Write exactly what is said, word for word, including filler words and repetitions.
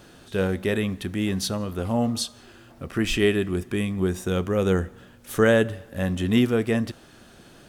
Uh, getting to be in some of the homes, appreciated with being with uh, Brother Fred and Geneva again.